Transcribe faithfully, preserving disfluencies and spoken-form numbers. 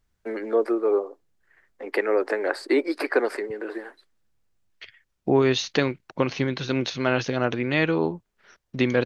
No dudo en que no lo tengas. ¿Y, y qué conocimientos tienes? Pues tengo conocimientos de muchas maneras de ganar dinero, de invertir